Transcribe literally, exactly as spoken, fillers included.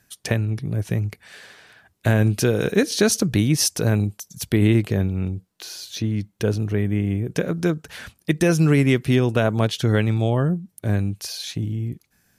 ten, I think. And uh, it's just a beast, and it's big, and she doesn't really, the, the, it doesn't really appeal that much to her anymore. And she